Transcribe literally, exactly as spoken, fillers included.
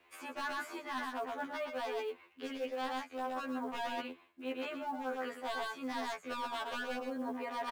सिगां सावथुननायबाय गेलेग्रा सिख्लाफोर नुबाय बे महर गोसा सिना सिख्ला माब्लाबाबो नुफेरा